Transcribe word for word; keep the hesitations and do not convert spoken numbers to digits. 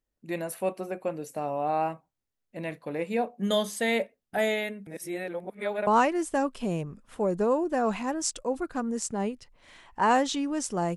de unas fotos de cuando estaba en el colegio. No sé en si de longo geógrafo. Wide as thou came, for though thou hadst overcome this night, as ye was like,